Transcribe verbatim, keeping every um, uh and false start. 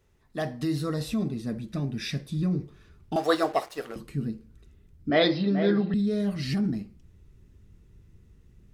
La désolation des habitants de Châtillon en voyant partir leur curé. Mais ils Mais ne l'oublièrent jamais.